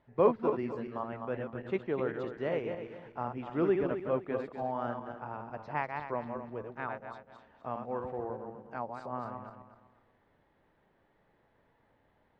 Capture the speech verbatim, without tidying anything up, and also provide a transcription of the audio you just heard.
both of these in mind, but in particular today, um, he's really going to focus on uh, attacks from without um, or from outside.